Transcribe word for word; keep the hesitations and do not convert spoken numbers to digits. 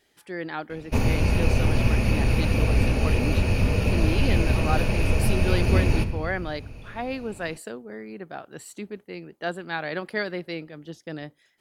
After an outdoors experience feels so much more connected to what's important to me, and a lot of things that seemed really important before, I'm like, why was I so worried about this stupid thing that doesn't matter? I don't care what they think. I'm just gonna